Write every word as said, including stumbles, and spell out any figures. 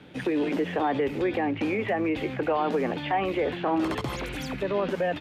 We, we decided we're going to use our music for God, we're going to change our songs. It was about